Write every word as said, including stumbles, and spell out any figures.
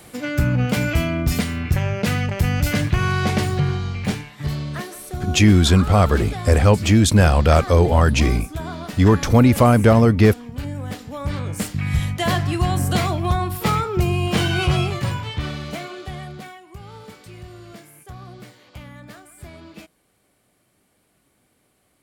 Jews in Poverty at help jews now dot org. Your twenty-five dollars gift.